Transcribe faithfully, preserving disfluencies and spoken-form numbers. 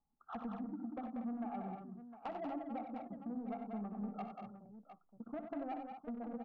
هتديكي مساحة مهمة أوي. قبل ما انت بقى تستثمري وقت ومجهود أكتر، بتوصل الوقت انت